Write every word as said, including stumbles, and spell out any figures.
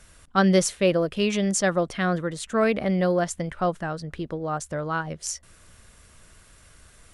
On this fatal occasion, several towns were destroyed and no less than twelve thousand people lost their lives.